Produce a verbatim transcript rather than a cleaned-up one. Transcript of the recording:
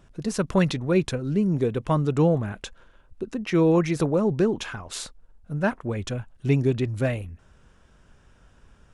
The disappointed waiter lingered upon the doormat, but the George is a well-built house, and that waiter lingered in vain.